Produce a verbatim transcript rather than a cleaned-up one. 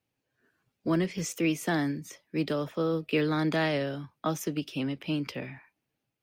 One of his three sons, Ridolfo Ghirlandaio, also became a painter.